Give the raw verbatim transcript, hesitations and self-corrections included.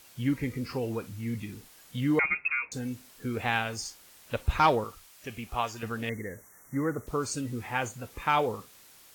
You can control what you do. You are the person who has the power to be positive or negative. You are the person who has the power